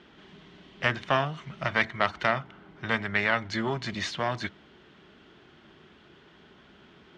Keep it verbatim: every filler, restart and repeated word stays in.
Elle forme, avec Martha, l'un des meilleurs duos de l'histoire du